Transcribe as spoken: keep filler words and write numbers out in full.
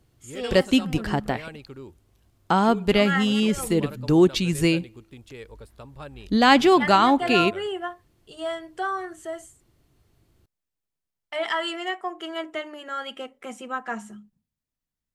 प्रतीक दिखाता है। अब रही सिर्फ दो चीजें। लाजो गांव के Y entonces, adivina con quién él terminó de que, que se iba a casa.